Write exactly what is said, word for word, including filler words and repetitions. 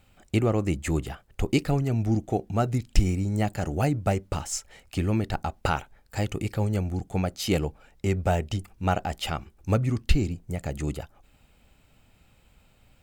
idwaro dhi Juja, to ikawo nyamburko madhi teri nyaka Ruai bypass kilomita apar, kaeto ikawo nyamburko machielo e badi mar acham mabiro teri nyaka Juja.